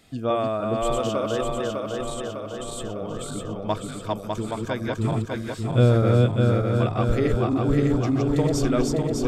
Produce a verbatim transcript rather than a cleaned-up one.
Il va sur le groupe Marc Marc Marc Marc. Après, du montant, c'est là où